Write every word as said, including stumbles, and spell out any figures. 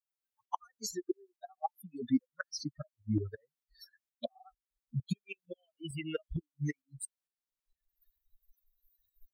disagreed that I think it'll be a massive overview of it. But doing what is in the needs.